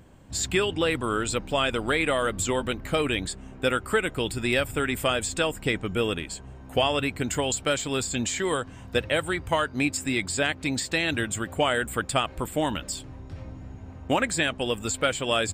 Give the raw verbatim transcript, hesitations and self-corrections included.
Skilled laborers apply the radar-absorbent coatings that are critical to the F thirty-five's stealth capabilities. Quality control specialists ensure that every part meets the exacting standards required for top performance. One example of the specialized